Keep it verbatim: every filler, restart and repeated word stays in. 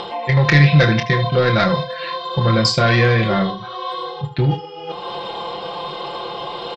Tengo que vigilar el templo del agua, como la savia del agua. ¿Y tú?